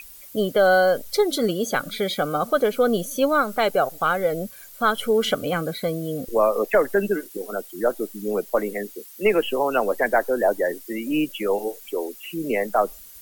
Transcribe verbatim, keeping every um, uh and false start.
你的政治理想是什么，或者说你希望代表华人发出什么样的声音？我跳入政治的时候呢，主要就是因为 Pauline Hanson。那个时候呢，我相信大家都了解，是一九九七年到